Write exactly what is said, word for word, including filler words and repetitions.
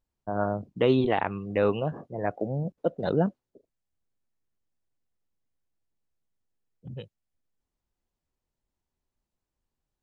Ờ, đi làm đường á nên là cũng ít ngữ lắm.